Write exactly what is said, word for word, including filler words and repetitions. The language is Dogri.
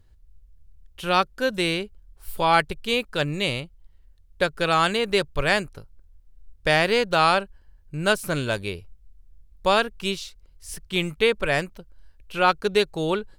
ट्रक दे फाटकें कन्नै टकराने दे परैंत्त पैह्‌रेदार नस्सन लगे, पर किश सकिंटें परैंत्त ट्रक दे कोल